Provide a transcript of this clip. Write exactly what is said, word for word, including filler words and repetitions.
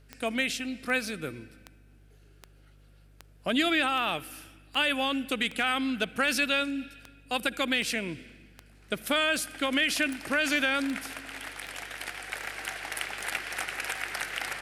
Commission President. On your behalf, I want to become the President of the Commission, the first Commission President